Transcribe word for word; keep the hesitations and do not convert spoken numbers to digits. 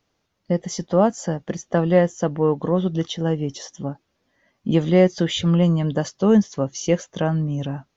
Эта ситуация представляет собой угрозу для человечества, является ущемлением достоинства всех стран мира.